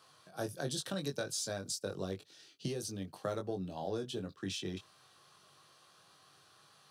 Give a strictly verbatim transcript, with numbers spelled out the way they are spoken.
I, I just kind of get that sense that like he has an incredible knowledge and appreciation